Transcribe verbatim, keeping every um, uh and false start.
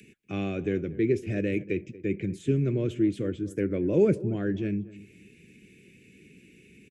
Uh, they're the biggest headache. They, they consume the most resources. They're the lowest margin.